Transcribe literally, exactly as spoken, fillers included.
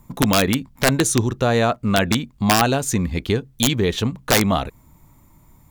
കുമാരി തന്റെ സുഹൃത്തായ നടി മാലാ സിൻഹയ്ക്ക് ഈ വേഷം കൈമാറി.